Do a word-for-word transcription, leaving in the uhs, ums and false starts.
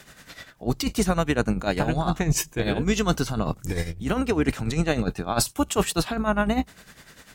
오티티 산업이라든가 영화, 콘텐츠들, 네, 어뮤즈먼트 산업 네. 이런 게 오히려 경쟁자인 것 같아요. 아 스포츠 없이도 살만하네.